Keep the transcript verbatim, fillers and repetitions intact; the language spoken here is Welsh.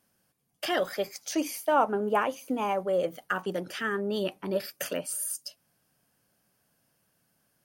Cewch eich trwytho mewn iaith newydd a fydd yn canu yn eich clust.